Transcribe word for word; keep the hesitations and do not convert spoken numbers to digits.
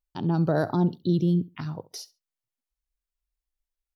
number on eating out.